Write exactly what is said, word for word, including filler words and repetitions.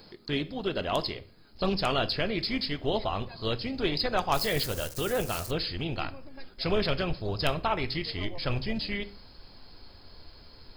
对部队的了解，增强了全力支持国防和军队现代化建设的责任感和使命感。省委省政府将大力支持省军区